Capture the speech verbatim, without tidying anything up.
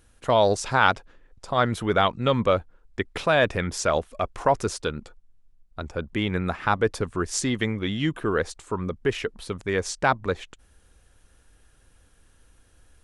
Charles had, times without number, declared himself a Protestant, and had been in the habit of receiving the Eucharist from the bishops of the established